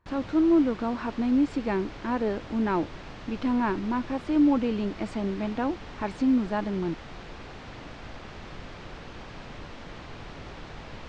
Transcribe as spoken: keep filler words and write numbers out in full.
सावथुन मुलुगाव हाबनायनि सिगां आरो उनाव बिथाङा माखासे मडेलिं एसाइनमेन्टआव हारसिं नुजादोंमोन।